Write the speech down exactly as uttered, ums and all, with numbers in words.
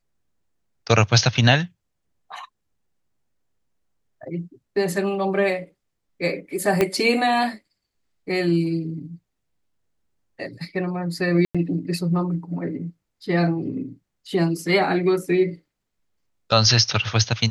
¿Tu respuesta final? Ahí debe ser un nombre que quizás de China, el, el- es que no me sé bien esos nombres como el Chiang, Chiangse, algo así. Entonces, tu respuesta final.